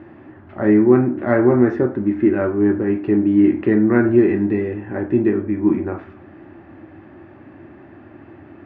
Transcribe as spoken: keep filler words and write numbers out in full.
I want I want myself to be fit lah, whereby can be can run here and there. I think that will be good enough.